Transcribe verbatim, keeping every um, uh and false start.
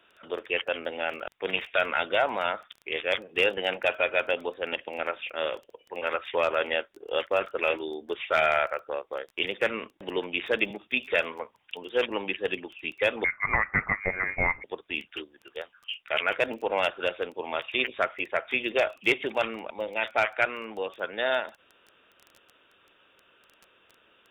berkaitan dengan penistaan agama, ya kan? Dia dengan kata-kata bosannya pengeras uh, pengeras suaranya apa terlalu besar atau apa. Ini kan belum bisa dibuktikan. Menurut saya belum bisa dibuktikan seperti itu, gitu kan? Karena kan informasi dasar informasi, saksi-saksi juga dia cuma mengatakan bahwasannya